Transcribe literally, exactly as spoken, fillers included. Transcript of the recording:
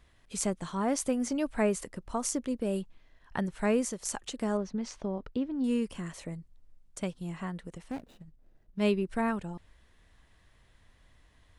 He said the highest things in your praise that could possibly be, and the praise of such a girl as Miss Thorpe, even you, Catherine," taking her hand with affection, "may be proud of."